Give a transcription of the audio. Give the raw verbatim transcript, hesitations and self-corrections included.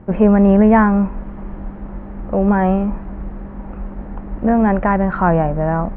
โอเควันนี้หรือยังรู้ไหมเรื่องนั้นกลายเป็นข่าวใหญ่ไปแล้ว